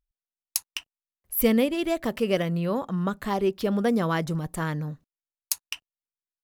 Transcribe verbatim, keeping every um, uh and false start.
Ciana iria ireka kĩgeranio makarĩkia mũthenya wa Jumatano.